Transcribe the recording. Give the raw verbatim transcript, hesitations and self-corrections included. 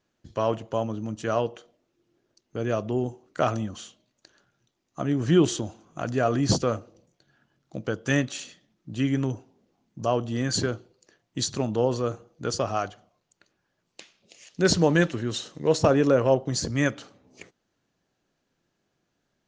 municipal de Palmas de Monte Alto, vereador Carlinhos. Amigo Wilson, radialista competente, digno da audiência estrondosa dessa rádio. Nesse momento, Wilson, eu gostaria de levar ao conhecimento